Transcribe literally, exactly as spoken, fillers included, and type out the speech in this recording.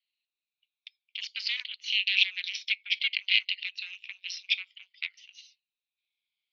Das besondere Ziel der Journalistik besteht in der Integration von Wissenschaft und Praxis.